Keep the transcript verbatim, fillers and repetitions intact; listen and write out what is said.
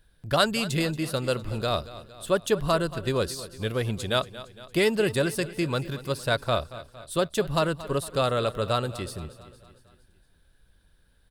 గాంధీ జయంతి సందర్భంగా స్వచ్ఛభారత్ దివస్ నిర్వహించిన కేంద్ర జలశక్తి మంత్రిత్వ శాఖ స్వచ్ఛభారత్ పురస్కారాల ప్రదానం చేసింది.